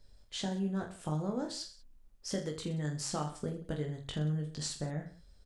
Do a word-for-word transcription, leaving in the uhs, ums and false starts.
"Shall you not follow us?" said the two nuns softly, but in a tone of despair.